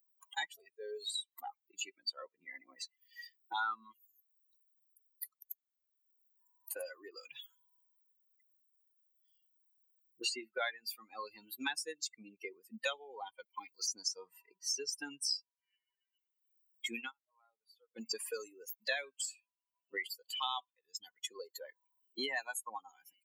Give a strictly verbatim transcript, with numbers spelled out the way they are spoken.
actually, there's, well, the achievements are open here anyways. Um, to reload. Receive guidance from Elohim's message, communicate with a devil, laugh at pointlessness of existence. Do not allow the serpent to fill you with doubt. Reach the top, it is never too late to act. Yeah, that's the one I think.